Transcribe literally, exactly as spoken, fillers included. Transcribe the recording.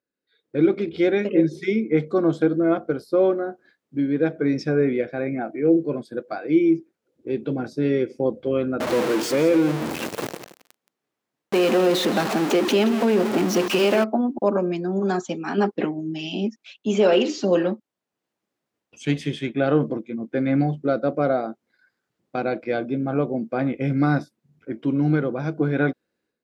Él lo que quiere en Sí. sí es conocer nuevas personas, vivir la experiencia de viajar en avión, conocer París, eh, tomarse foto en la Torre Eiffel. Pero eso es bastante tiempo. Yo pensé que era como por lo menos una semana, pero un mes. Y se va a ir solo. Sí, sí, sí, claro, porque no tenemos plata para, para que alguien más lo acompañe. Es más, eh, tu número, vas a coger al